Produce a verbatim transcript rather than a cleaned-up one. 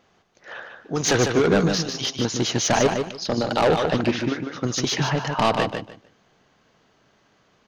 Unsere Bürger müssen nicht nur sicher sein, sondern auch ein Gefühl von Sicherheit haben.